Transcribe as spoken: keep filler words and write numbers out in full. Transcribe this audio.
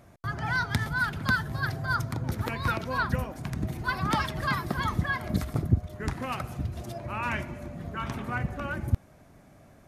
Good cross. All right, you got the right cut.